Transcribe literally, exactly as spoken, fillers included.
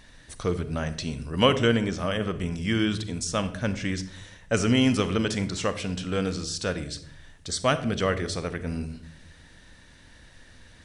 of COVID nineteen. Remote learning is, however, being used in some countries as a means of limiting disruption to learners' studies. Despite the majority of South African